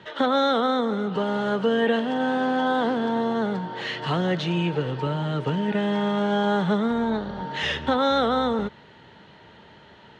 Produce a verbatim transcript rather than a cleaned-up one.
हाँ बावरा हाँ जीव बावरा हाँ हाँ